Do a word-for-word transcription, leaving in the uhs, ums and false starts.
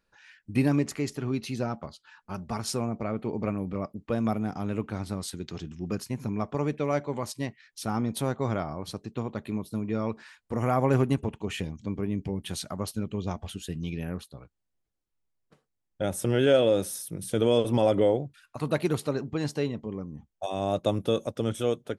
Dynamický strhující zápas, ale Barcelona právě tou obranou byla úplně marná a nedokázala se vytvořit vůbec nic. Tam Laprovitola jako vlastně sám něco jako hrál, Saty toho taky moc neudělal, prohrávali hodně pod košem v tom prvním poločase a vlastně do toho zápasu se nikdy nedostali. Já jsem viděl, myslím, to bylo s Malagou. A to taky dostali úplně stejně, podle mě. A tam to, a to mi přišlo tak